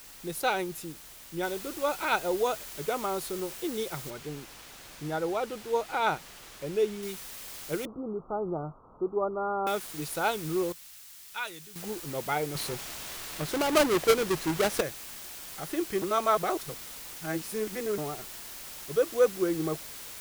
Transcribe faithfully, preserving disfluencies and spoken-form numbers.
ne saa nti nnuane dodoɔ a ɛwɔ adwaman so no nni ahoɔden. Nyarewa dodoɔ a ɛnɛ yi ɛredi nipa nya dodoɔ naa firi saa nnuro a yɛde gu nnɔbae no so. Ɔsom amanyɔkuo no de to dwa sɛ afe mpem nam aba so ansin bi no a ɔbɛbuebue nnwuma